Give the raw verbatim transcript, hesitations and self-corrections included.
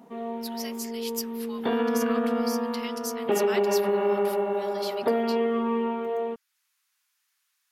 Zusätzlich zum Vorwort des Autors enthält es ein zweites Vorwort von Ulrich Wickert.